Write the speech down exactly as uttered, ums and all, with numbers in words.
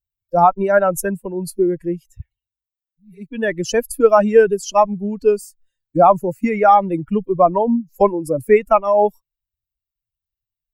Da hat nie einer einen Cent von uns für gekriegt. Ich bin der Geschäftsführer hier des Schrabbengutes. Wir haben vor vier Jahren den Club übernommen, von unseren Vätern auch.